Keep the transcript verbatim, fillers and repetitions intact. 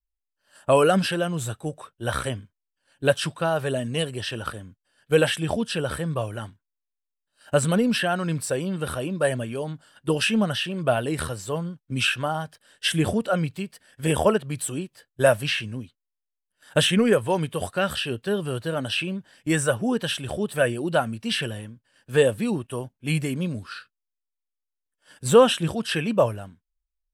העולם שלנו זקוק לכם, לתשוקה ולאנרגיה שלכם, ולשליחות שלכם בעולם. הזמנים שאנו נמצאים וחיים בהם היום דורשים אנשים בעלי חזון, משמעת, שליחות אמיתית ויכולת ביצועית להביא שינוי. השינוי יבוא מתוך כך שיותר ויותר אנשים יזהו את השליחות והייעוד האמיתי שלהם ויביאו אותו לידי מימוש. זו השליחות שלי בעולם.